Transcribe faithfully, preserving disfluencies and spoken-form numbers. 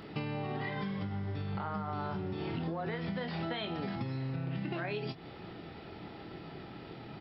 Uh, what is this thing? Right?